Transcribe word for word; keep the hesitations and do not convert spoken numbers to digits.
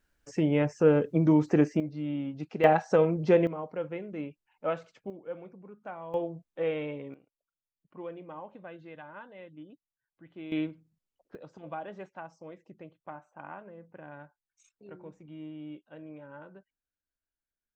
Sim, essa indústria, assim, de de criação de animal pra vender. Eu acho que, tipo, é muito brutal, eh, para o animal que vai gerar, né, ali, porque são várias gestações que tem que passar, né, pra pra Sim. conseguir a ninhada.